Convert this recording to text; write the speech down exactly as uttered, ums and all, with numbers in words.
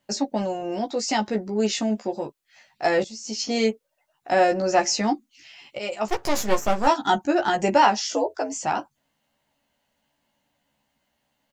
façon qu'on nous monte aussi un peu de bourrichon pour euh, justifier euh, nos actions. Et en fait, toi, je voulais savoir un peu un débat à chaud comme ça.